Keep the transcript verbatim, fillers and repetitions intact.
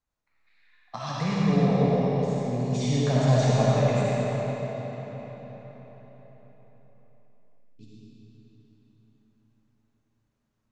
あ、でも、にしゅうかん、さんしゅうかんぐらいですね。い